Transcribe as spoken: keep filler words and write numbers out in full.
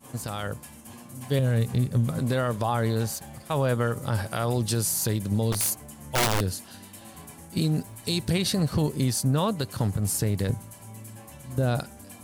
are very, there are various. However, I, I will just say the most obvious. In a patient who is not decompensated, the